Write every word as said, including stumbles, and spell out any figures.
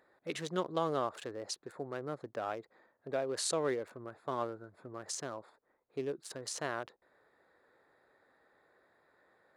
It was not long after this before my mother died, and I was sorrier for my father than for myself, he looked so sad.